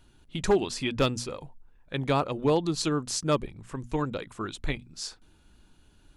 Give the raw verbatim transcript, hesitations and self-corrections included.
He told us he had done so, and got a well-deserved snubbing from Thorndyke for his pains.